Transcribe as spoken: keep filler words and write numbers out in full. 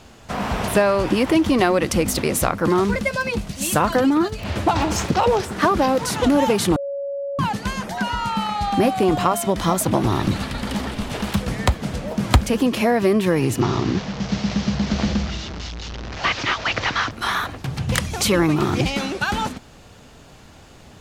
So, you think you know what it takes to be a soccer mom? Soccer mom? How about motivational? Make the impossible possible, Mom. Taking care of injuries, Mom. Let's not wake them up, Mom. Cheering, Mom.